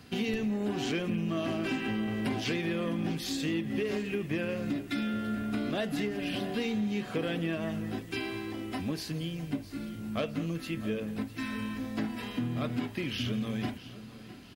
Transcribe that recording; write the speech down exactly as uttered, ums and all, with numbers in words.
Ему жена, живем себе любя, надежды не храня, мы с ним одну тебя, а ты с женой